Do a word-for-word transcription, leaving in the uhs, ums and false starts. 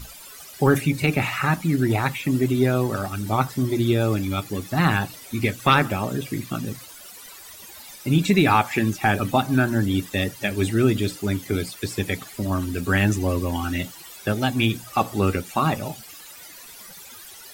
Or if you take a happy reaction video or unboxing video and you upload that, you get five dollars refunded. And each of the options had a button underneath it that was really just linked to a specific form, the brand's logo on it, that let me upload a file.